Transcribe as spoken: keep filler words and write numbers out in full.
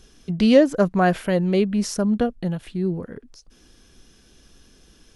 Ideas of my friend may be summed up in a few words.